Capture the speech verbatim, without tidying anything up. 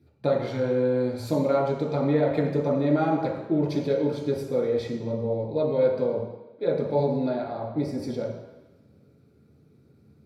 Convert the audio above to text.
Takže som rád, že to tam je a keby to tam nemám, tak určite, určite si to riešim, lebo, lebo je to, je to pohodlné a myslím si, že